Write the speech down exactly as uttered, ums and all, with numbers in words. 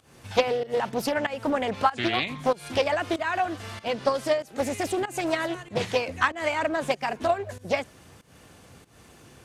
que la pusieron ahí como en el patio, ¿sí? Pues que ya la tiraron. Entonces, pues esta es una señal de que Ana de Armas de cartón ya está